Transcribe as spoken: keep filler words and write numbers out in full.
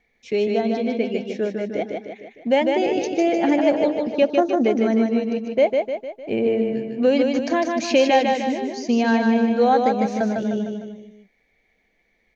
Şu eğlenceli de geçiyor dedi. Ben de işte hani onu yapalım dedim hani birlikte. Ee, böyle bu tarz bir şeyler düşünür müsün yani? Doğa da insana iyi.